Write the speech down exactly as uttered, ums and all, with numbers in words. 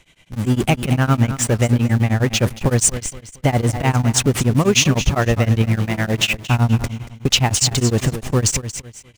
the economics of ending your marriage. Of course, that is balanced with the emotional part of ending your marriage, um, which has to do with, of course,